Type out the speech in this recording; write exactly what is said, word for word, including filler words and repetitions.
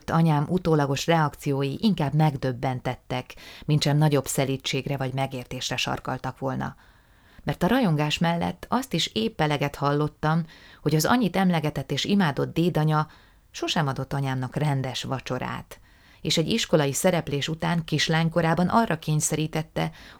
Anyám utólagos reakciói inkább megdöbbentettek, mintsem nagyobb szelídségre vagy megértésre sarkaltak volna. Mert a rajongás mellett azt is épp eleget hallottam, hogy az annyit emlegetett és imádott dédanya sosem adott anyámnak rendes vacsorát, és egy iskolai szereplés után kislánykorában arra kényszerítette,